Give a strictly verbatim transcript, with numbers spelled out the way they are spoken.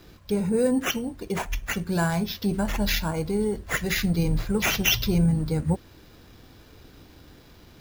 Der Höhenzug ist zugleich die Wasserscheide zwischen den Flusssystemen der Wupper